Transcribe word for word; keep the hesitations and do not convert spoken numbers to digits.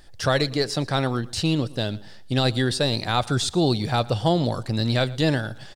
Try to get some kind of routine with them. You know, like you were saying, after school, you have the homework and then you have dinner.